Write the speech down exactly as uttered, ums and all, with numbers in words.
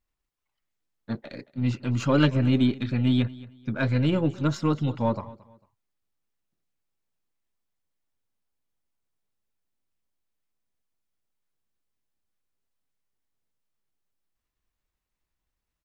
مش مش هقول لك غنية غنية، تبقى غنية وفي نفس الوقت متواضعة.